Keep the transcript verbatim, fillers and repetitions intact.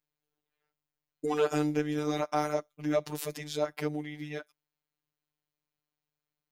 Una endevinadora àrab li va profetitzar que moriria.